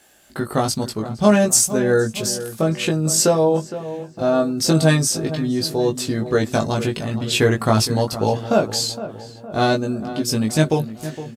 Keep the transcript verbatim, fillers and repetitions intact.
across multiple components. They're just functions, so um, sometimes it can be useful to break that logic and be shared across multiple hooks. Uh, and then it gives an example.